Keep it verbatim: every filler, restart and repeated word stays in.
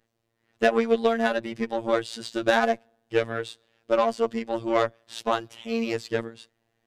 That we would learn how to be people who are systematic givers, but also people who are spontaneous givers.